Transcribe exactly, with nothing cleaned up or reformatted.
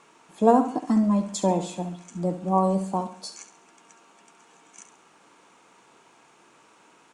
"Flock and my treasure," the boy thought.